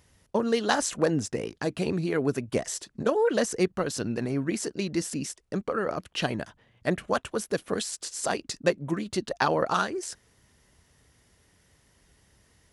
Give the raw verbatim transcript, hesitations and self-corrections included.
Only last Wednesday I came here with a guest, no less a person than a recently deceased Emperor of China. And what was the first sight that greeted our eyes?